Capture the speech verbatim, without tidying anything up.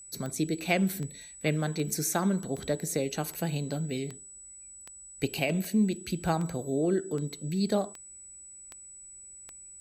muss man sie bekämpfen, wenn man den Zusammenbruch der Gesellschaft verhindern will. Bekämpfen mit Pipamperol und wieder